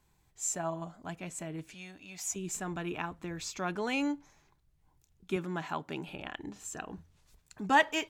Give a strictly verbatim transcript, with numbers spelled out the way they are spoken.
So, like I said, if you, you see somebody out there struggling, give them a helping hand. So, but it